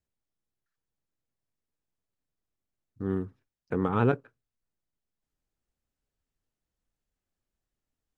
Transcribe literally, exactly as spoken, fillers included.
امم. كان مع اهلك؟